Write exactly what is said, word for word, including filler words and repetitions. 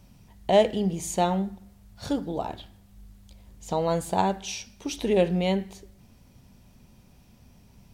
a emissão regular. São lançados posteriormente